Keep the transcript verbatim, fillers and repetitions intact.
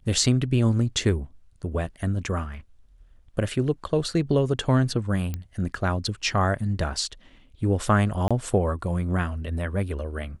There seemed to be only two, the wet and the dry. But if you look closely below the torrents of rain and the clouds of char and dust, you will find all four going round in their regular ring.